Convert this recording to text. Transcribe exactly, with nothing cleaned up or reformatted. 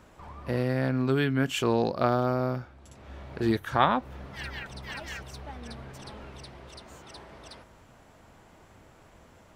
And Louis Mitchell, uh, is he a cop?